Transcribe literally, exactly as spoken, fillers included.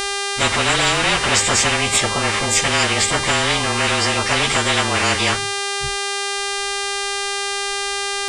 Dopo la laurea prestò servizio come funzionario statale in numerose località della Moravia.